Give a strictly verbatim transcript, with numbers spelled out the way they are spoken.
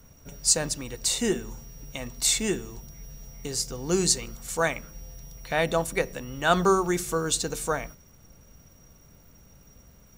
sends me to two, and two is the losing frame. Okay, don't forget the number refers to the frame.